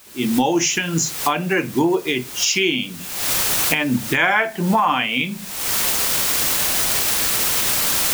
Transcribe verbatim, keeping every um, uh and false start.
emotions undergo a change, and that mind